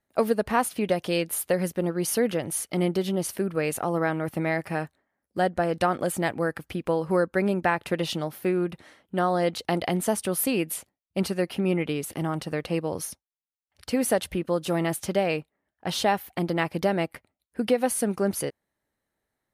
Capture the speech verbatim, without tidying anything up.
Over the past few decades, there has been a resurgence in indigenous foodways all around North America, led by a dauntless network of people who are bringing back traditional food, knowledge, and ancestral seeds into their communities and onto their tables. Two such people join us today, a chef and an academic, who give us some glimpses.